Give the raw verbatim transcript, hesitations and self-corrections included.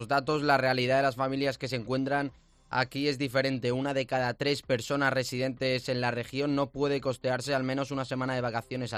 Los datos, la realidad de las familias que se encuentran aquí es diferente. Una de cada tres personas residentes en la región no puede costearse al menos una semana de vacaciones